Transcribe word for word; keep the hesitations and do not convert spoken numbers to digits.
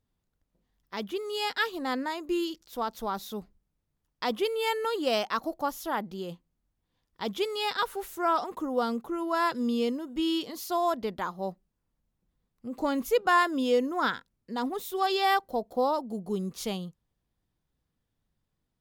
Adwinneɛ ahenanan bi toatoa so. Adwinneɛ no yɛ akokɔsradeɛ. Adwinneɛ afoforɔ nkuruwa nkuruwa mmienu bi nso deda hɔ. Nkontiba mmienu a n'ahosuo yɛ kɔkɔɔ gugu nkyɛn.